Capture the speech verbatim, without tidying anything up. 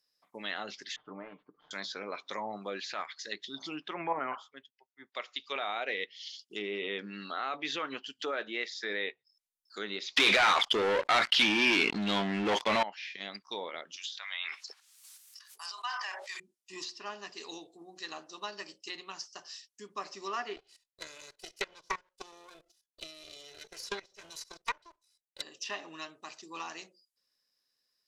come altri strumenti, che possono essere la tromba, il sax. Ecco, il, il trombone è uno strumento un po' più particolare, e, um, ha bisogno tuttora di essere, come dire, spiegato a chi non lo conosce ancora, giustamente. La domanda più, più strana, che, o comunque la domanda che ti è rimasta più particolare, eh, che ti hanno fatto eh, le persone che ti hanno ascoltato, eh, c'è una in particolare?